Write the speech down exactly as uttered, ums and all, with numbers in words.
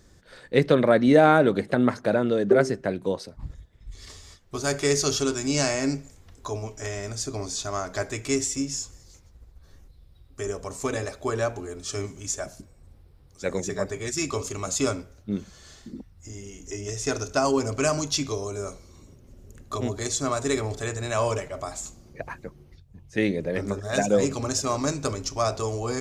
Esto en realidad lo que están mascarando detrás es tal cosa. Vos sabés que eso yo lo tenía en, como, eh, no sé cómo se llama, catequesis, pero por fuera de la escuela, porque yo hice, La hice catequesis y confirmación. Mm. Y, y es cierto, estaba bueno, pero era muy chico, boludo. Como mm. que es una materia que me gustaría tener ahora, capaz. Claro. Sí, que tenés más claro. Ahí como en ese momento me chupaba todo un